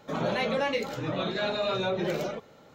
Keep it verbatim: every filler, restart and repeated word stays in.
చూడండి